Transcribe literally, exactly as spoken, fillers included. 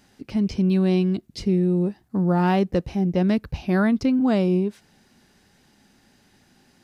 continuing to ride the pandemic parenting wave.